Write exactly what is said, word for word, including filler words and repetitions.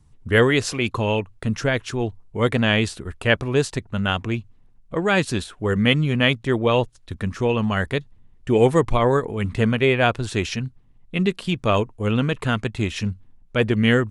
variously called contractual, organized, or capitalistic monopoly, arises where men unite their wealth to control a market, to overpower or intimidate opposition, and to keep out or limit competition by the mere